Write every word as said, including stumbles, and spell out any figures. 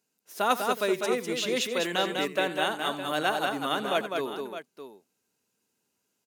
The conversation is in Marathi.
साफसफाईचे विशेष परिणाम देताना आम्हाला अभिमान वाटतो.